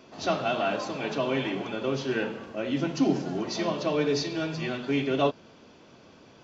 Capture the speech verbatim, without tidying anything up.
上台来送给赵薇礼物呢，都是呃一份祝福，希望赵薇的新专辑呢可以得到。